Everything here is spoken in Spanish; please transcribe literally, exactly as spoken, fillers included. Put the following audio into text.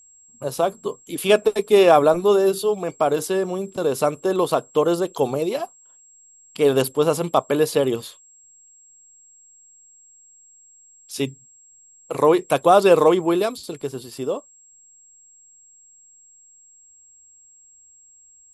Exacto. Y fíjate que hablando de eso, me parece muy interesante los actores de comedia que después hacen papeles serios. Sí, Robbie- ¿te acuerdas de Robbie Williams, el que se suicidó?